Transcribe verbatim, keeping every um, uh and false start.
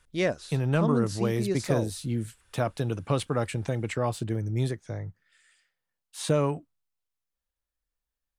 Yes. In a number of ways, because you've tapped into the post-production thing, but you're also doing the music thing. So